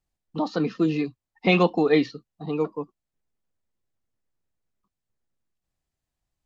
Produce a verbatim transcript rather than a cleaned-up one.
Nossa, me fugiu. Rengoku, é isso. É Rengoku.